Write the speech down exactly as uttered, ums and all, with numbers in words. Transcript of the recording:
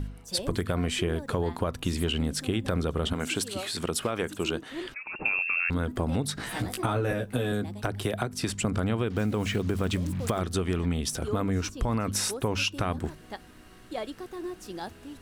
Spotykamy się koło Kładki Zwierzynieckiej. Tam zapraszamy wszystkich z Wrocławia, którzy pomóc, ale y, takie akcje sprzątaniowe będą się odbywać w bardzo wielu miejscach. Mamy już ponad sto sztabów.